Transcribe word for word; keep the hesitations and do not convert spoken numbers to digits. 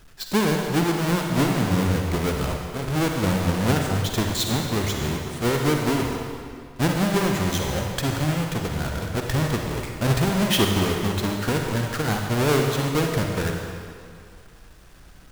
Still, he would not willingly have given up what he had known in reference to the Smugglers' League for a good deal, and he was resolved to hang to the matter attentively until he should be able to cut and track roads and break up there.